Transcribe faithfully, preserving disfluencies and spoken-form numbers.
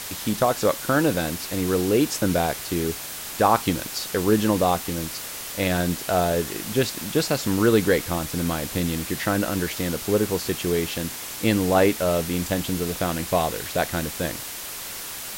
he talks about current events and he relates them back to documents, original documents, and uh, just just has some really great content, in my opinion, if you're trying to understand a political situation in light of the intentions of the Founding Fathers, that kind of thing.